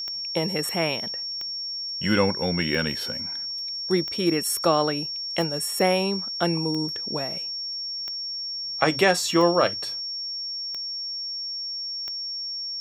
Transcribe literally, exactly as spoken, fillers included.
in his hand. You don't owe me anything, repeated Scully in the same unmoved way. I guess you're right.